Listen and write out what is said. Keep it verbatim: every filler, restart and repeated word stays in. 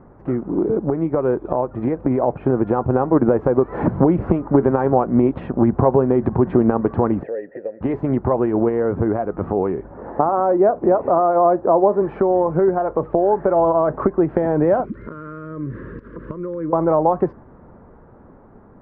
When you got a, oh, did you get the option of a jumper number, or did they say, look, we think with a name like Mitch, we probably need to put you in number twenty-three, because I'm guessing you're probably aware of who had it before you? Uh, yep, yep. Uh, I, I wasn't sure who had it before, but I, I quickly found out. Um, I'm normally one that I like a